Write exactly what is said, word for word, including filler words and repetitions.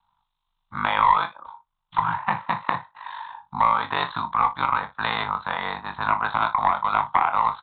Me odio. Me voy de su propio reflejo. O sea, ese nombre suena como algo lamparoso.